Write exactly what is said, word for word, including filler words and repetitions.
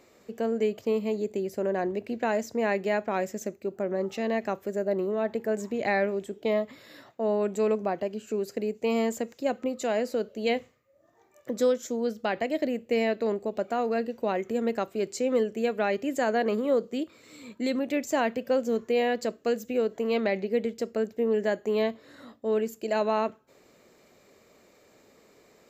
Article देख रहे हैं ये तेईस सौ निन्यानवे की प्राइस में आ गया। प्राइस सबके ऊपर मेंशन है। काफ़ी ज़्यादा न्यू आर्टिकल्स भी ऐड हो चुके हैं और जो लोग बाटा के शूज़ ख़रीदते हैं सबकी अपनी चॉइस होती है। जो शूज़ बाटा के ख़रीदते हैं तो उनको पता होगा कि क्वालिटी हमें काफ़ी अच्छी मिलती है। वैरायटी ज़्यादा नहीं होती, लिमिटेड से आर्टिकल्स होते हैं। चप्पल्स भी होती हैं, मेडिकेटेड चप्पल्स भी मिल जाती हैं और इसके अलावा